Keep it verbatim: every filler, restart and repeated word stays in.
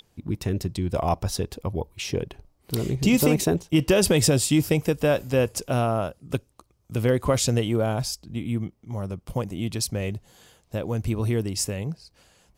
we tend to do the opposite of what we should. Does that make, do you does think, that make sense? It does make sense. Do you think that that, that uh, the the very question that you asked, you, you or the point that you just made, that when people hear these things,